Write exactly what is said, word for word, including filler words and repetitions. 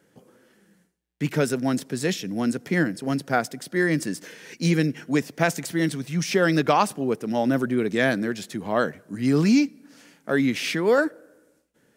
because of one's position, one's appearance, one's past experiences. Even with past experience with you sharing the gospel with them, well, I'll never do it again. They're just too hard. Really? Are you sure?